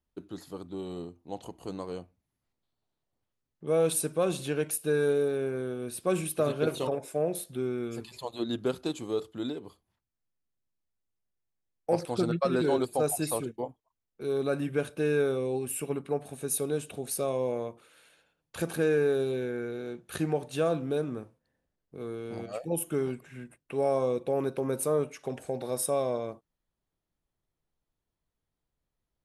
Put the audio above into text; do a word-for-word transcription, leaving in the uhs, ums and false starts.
C'est plus vers de l'entrepreneuriat. Bah, je sais pas, je dirais que c'était, c'est pas juste un C'est rêve question, d'enfance c'est de, question de liberté, tu veux être plus libre. en Parce qu'en premier général, les gens lieu, le font ça pour c'est ça, sûr. tu vois. Euh, la liberté euh, sur le plan professionnel, je trouve ça euh, très très euh, primordial même. Euh, je Ouais. pense que tu- toi, toi en étant médecin, tu comprendras ça.